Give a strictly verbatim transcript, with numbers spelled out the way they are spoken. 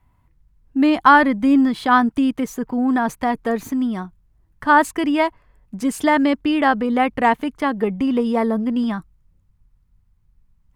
में हर दिन शांति ते सकून आस्तै तरसनी आं, खास करियै जिसलै में भीड़ा बेल्लै ट्रैफिक चा गड्डी लेइयै लंघनी आं।